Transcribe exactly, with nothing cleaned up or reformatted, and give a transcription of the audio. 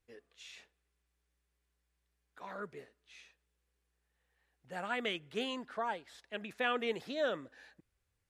Garbage. That I may gain Christ and be found in him,